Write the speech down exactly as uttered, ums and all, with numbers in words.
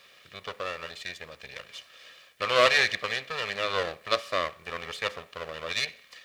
Instituto para el Análisis de Materiales. La nueva área de equipamiento, denominado Plaza de la Universidad Autónoma de Madrid,